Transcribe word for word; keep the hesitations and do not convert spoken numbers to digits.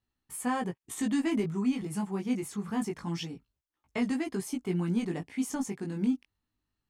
Saad se devait d'éblouir les envoyés des souverains étrangers. Elle devait aussi témoigner de la puissance économique